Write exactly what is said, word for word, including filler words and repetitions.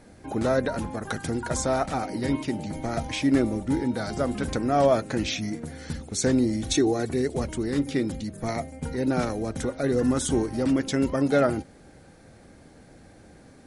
Kula da albarkatun ƙasa a yankin Difa shine maudu'in da za mu tattaunawa kan shi. Ku sani cewa dai wato yankin Difa yana wato arewa maso yammacin bangaren